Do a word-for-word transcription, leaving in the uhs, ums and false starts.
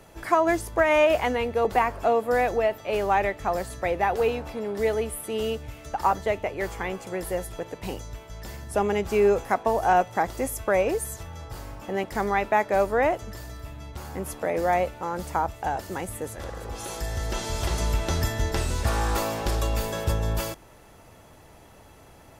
color spray and then go back over it with a lighter color spray. That way you can really see the object that you're trying to resist with the paint. So I'm going to do a couple of practice sprays and then come right back over it and spray right on top of my scissors.